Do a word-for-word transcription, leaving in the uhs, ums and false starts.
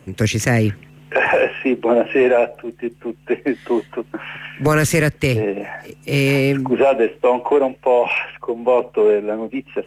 Pronto, ci sei? Eh, sì, buonasera a tutti e tutte. Tutto. Buonasera a te. Eh, eh, scusate, sto ancora un po' sconvolto per la notizia,